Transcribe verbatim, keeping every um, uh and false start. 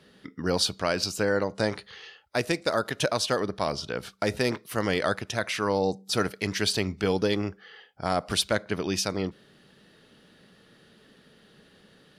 real surprises there, I don't think. I think the architect, I'll start with the positive. I think from a architectural sort of interesting building uh, perspective, at least on the